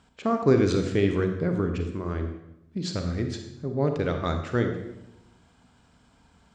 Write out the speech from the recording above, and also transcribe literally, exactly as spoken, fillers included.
Chocolate is a favorite beverage of mine. Besides, I wanted a hot drink.